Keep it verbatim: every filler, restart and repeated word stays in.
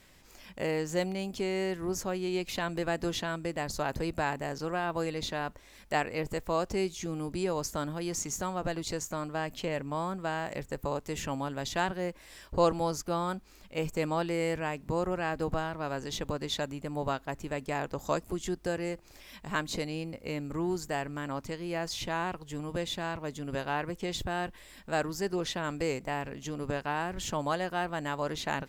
ضمن اینکه روزهای یک شنبه و دوشنبه در ساعتهای بعد از ظهر و اوایل شب در ارتفاعات جنوبی استانهای سیستان و بلوچستان و کرمان و ارتفاعات شمال و شرق هرمزگان احتمال رگبار و رعد و برق و وزش باد شدید موقتی و گرد و خاک وجود داره. همچنین امروز در مناطقی از شرق، جنوب شرق و جنوب غرب کشور و روز دوشنبه در جنوب غرب، شمال غرب و نوار شرقی